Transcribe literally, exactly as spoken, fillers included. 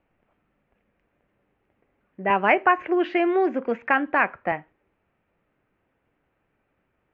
Давай послушаем музыку с «Контакта».